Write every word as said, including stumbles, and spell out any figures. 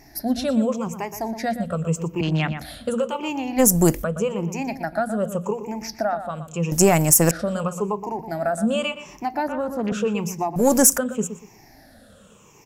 В случае можно стать соучастником преступления. Изготовление или сбыт поддельных денег наказывается крупным штрафом. Те же деяния, совершенные в особо крупном размере, наказываются лишением свободы с конфискацией.